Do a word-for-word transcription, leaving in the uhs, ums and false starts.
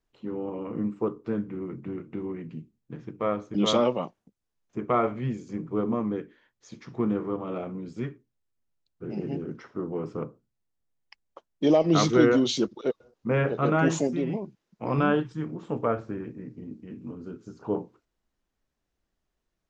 qui ont une forte teinte de, de, de reggae. Mais c'est pas, c'est pas, pas. c'est pas visible vraiment, mais si tu connais vraiment la musique, mm-hmm. euh, tu peux voir ça. Et la musique Après, reggae aussi. Mais en Haïti, en Haïti, où sont passés nos artistes comme